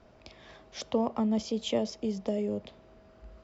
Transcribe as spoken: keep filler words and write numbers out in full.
что она сейчас издает